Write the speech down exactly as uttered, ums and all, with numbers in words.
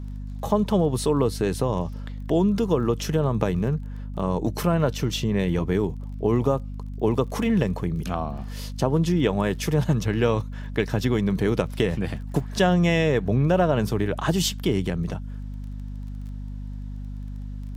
퀀텀 오브 솔러스에서 본드 걸로 출연한 바 있는 어, 우크라이나 출신의 여배우 올가 올가 쿠릴렌코입니다. 아. 자본주의 영화에 출연한 전력을 가지고 있는 배우답게 네. 국장의 목 날아가는 소리를 아주 쉽게 얘기합니다.